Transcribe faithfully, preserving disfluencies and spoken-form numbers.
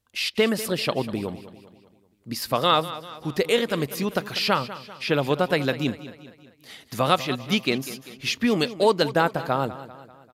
שתים עשרה שעות ביום. בספריו הוא תיאר את המציאות הקשה של עבודת הילדים. דבריו של דיקנס השפיעו מאוד על דעת הקהל.